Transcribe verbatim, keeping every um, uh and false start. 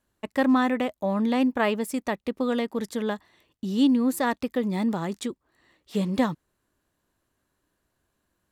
ഹാക്കർമാരുടെ online privacy തട്ടിപ്പുകളെക്കുറിച്ചുള്ള ഈ news article ഞാൻ വായിച്ചു. എന്റമ്മോ!